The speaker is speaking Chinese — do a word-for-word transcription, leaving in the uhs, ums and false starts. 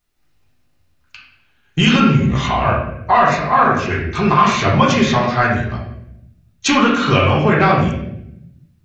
一个女孩二十二岁，她拿什么去伤害你呢？就是可能会让你